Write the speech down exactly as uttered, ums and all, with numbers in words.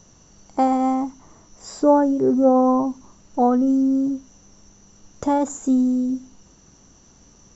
e soilo oli tesi